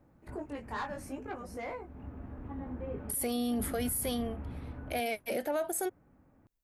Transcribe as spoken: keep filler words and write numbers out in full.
Complicado assim pra você? Sim, foi sim. É, eu tava passando